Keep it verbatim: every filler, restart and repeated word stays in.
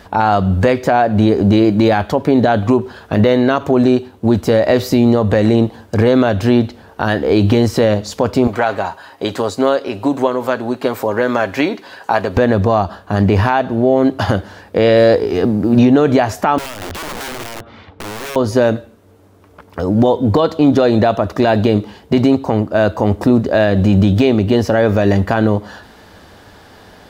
uh, better. They, they, they are topping that group. And then Napoli with uh, F C Union Berlin, Real Madrid, and against uh, Sporting Braga. It was not a good one over the weekend for Real Madrid at the Bernabeu, and they had one, uh, you know, their star was uh, what got injured in that particular game. They didn't con uh, conclude uh, the, the game against Rayo Vallecano.